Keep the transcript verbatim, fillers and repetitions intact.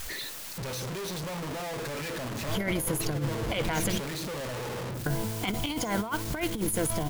Security system. A passenger. An anti-lock braking system.